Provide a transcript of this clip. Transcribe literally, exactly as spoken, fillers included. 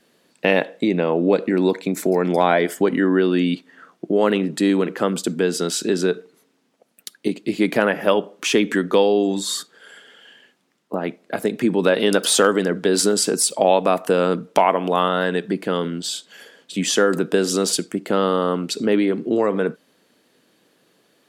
at, you know, what you're looking for in life, what you're really wanting to do when it comes to business. Is it, it, it could kind of help shape your goals. Like, I think people that end up serving their business, it's all about the bottom line. It becomes, you serve the business, it becomes maybe more of an